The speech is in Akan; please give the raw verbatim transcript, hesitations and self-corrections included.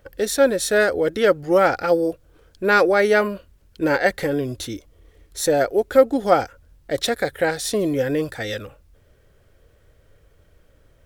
Esiane sɛ wɔde aburo a awo na wayam na ɛka no nti, sɛ woka gu hɔ a ɛkyɛ kakra sen nnuane nkaeɛ no.